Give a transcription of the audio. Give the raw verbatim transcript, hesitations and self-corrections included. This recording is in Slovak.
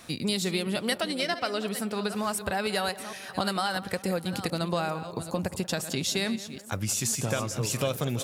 nie, že viem, že mňa to nenapadlo, že by som to vôbec mohla spraviť, ale ona mala napríklad tie hodinky, tak ona bola v kontakte častejšie. A vy ste si tam, vy ste telefóny